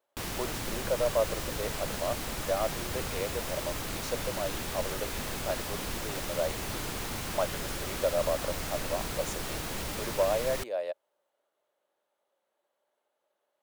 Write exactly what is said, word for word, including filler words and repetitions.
ഒരു സ്ത്രീ കഥാപാത്രത്തിൻ്റെ അഥവാ രാധയുടെ ഏകധർമ്മം നിശബ്ദമായി അവളുടെ വീട്ടിൽ അനുഭവിക്കുക എന്നതായിരിക്കും. മറ്റൊരു സ്ത്രീ കഥാപാത്രം അഥവാ വസന്തി ഒരു വായാടിയായ